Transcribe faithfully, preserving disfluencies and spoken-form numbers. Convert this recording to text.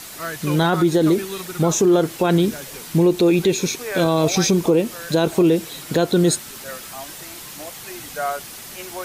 না ভিজালে মশলার পানি মূলত ইটে শোষণ করে, যার ফলে গাঁথুনি